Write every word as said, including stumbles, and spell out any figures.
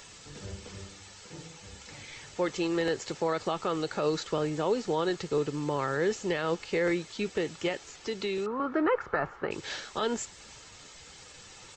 fourteen minutes to four o'clock on the coast. Well, he's always wanted to go to Mars. Now Carrie Cupid gets to do the next best thing. On